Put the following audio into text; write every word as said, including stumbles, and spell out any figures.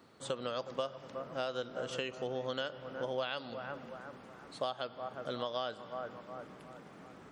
بن عقبة هذا شيخه هنا وهو عمه صاحب المغازي.